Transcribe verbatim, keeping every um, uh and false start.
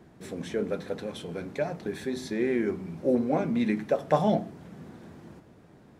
Il fonctionne vingt-quatre heures sur vingt-quatre et fait ses euh, au moins mille hectares par an.